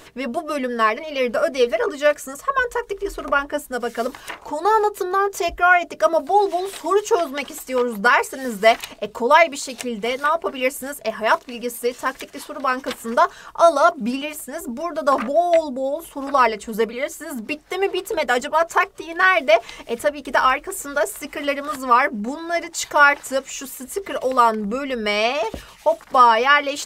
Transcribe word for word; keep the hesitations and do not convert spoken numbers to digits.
Ve bu bölümlerden ileride ödevler alacaksınız. Hemen taktik dil soru bankasına bakalım. Konu anlatımdan tekrar ettik ama bol bol soru çözmek istiyoruz derseniz de e, kolay bir şekilde ne yapabilirsiniz? E, hayat bilgisi taktik dil soru bankasında alabilirsiniz. Burada da bol bol sorularla çözebilirsiniz. Bitti mi bitmedi? Acaba taktiği nerede? E, tabii ki de arkasında stickerlarımız var. Bunları çıkartıp şu sticker olan bölüme hoppa yerleştirip